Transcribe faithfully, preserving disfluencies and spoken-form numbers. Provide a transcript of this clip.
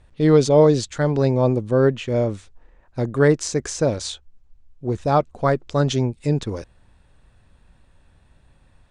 He was always trembling on the verge of a great success without quite plunging into it.